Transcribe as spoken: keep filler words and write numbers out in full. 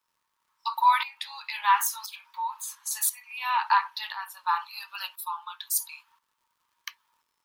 According to Erasso's reports, Cecilia acted as a valuable informer to Spain.